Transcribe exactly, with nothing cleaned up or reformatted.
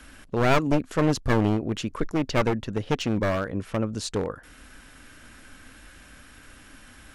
The Loud leaped from his pony, which he quickly tethered to the hitching bar in front of the store.